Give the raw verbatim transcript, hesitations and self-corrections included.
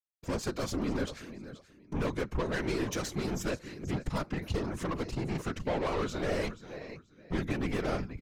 Plus, it doesn't mean there's no good programming. It just means that if you pop your kid in front of a T V for twelve hours a day, you're going to get a